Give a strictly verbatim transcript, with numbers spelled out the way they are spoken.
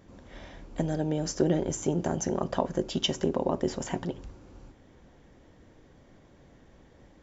Another male student is seen dancing on top of the teacher's table while this was happening.